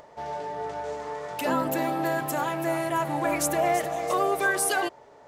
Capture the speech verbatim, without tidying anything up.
Counting the time that I've wasted over some